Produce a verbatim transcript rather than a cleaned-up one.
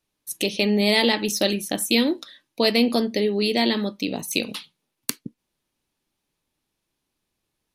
que genera la visualización pueden contribuir a la motivación.